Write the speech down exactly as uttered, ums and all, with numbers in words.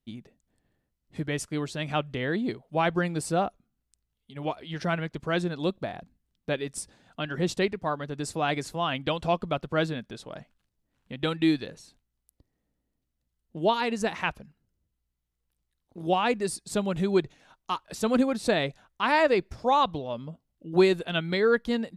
who basically were saying, how dare you? Why bring this up? You know, what, you're trying to make the president look bad, that it's under his State Department that this flag is flying. Don't talk about the president this way. You know, don't do this. Why does that happen? Why does someone who would uh, someone who would say, I have a problem with an American